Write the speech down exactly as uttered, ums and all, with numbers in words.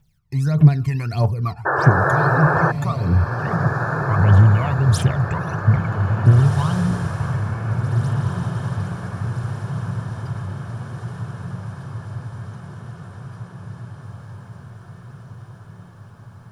Ich sag meinen Kindern auch immer, schön kauen, kauen. Aber sie merken es ja doch nicht.